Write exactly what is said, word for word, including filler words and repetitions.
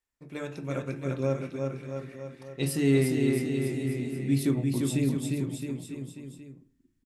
simplemente para perpetuar ese vicio compulsivo.